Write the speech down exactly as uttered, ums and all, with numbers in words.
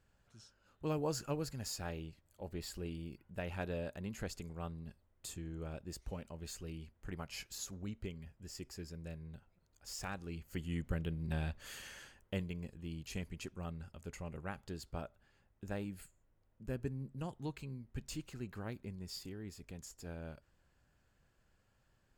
Just... Well, I was I was going to say, obviously, they had a, an interesting run to uh, this point, obviously, pretty much sweeping the Sixers, and then, sadly for you, Brendan, uh, ending the championship run of the Toronto Raptors. But they've they've been not looking particularly great in this series against. Uh,